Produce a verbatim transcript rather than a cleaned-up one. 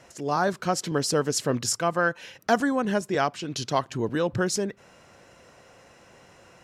live customer service from Discover. Everyone has the option to talk to a real person.